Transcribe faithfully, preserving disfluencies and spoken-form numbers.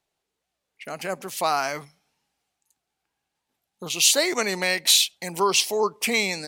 John chapter five. There's a statement he makes in verse fourteen